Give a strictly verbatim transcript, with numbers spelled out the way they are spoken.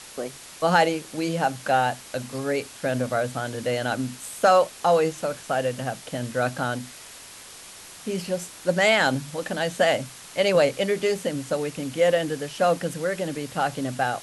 Well, Heidi, we have got a great friend of ours on today, and I'm so always so excited to have Ken Druck on. He's just the man. What can I say? Anyway, introduce him so we can get into the show because we're going to be talking about